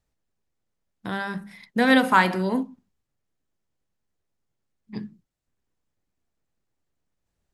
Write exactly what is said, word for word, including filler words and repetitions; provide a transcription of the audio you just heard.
Ah, dove lo fai tu?